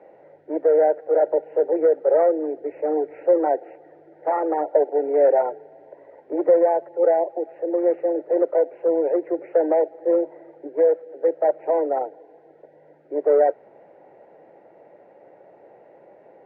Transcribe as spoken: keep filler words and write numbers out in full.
Idea, która potrzebuje broni, by się utrzymać, sama obumiera. Idea, która utrzymuje się tylko przy użyciu przemocy, jest wypaczona. Idea